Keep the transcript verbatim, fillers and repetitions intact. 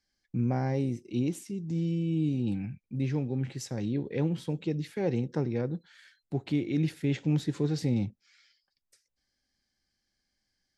Mas esse de, de João Gomes que saiu é um som que é diferente, tá ligado? Porque ele fez como se fosse assim.